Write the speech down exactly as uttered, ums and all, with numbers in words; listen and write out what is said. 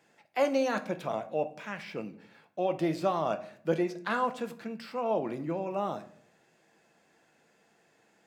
Any appetite or passion or desire that is out of control in your life,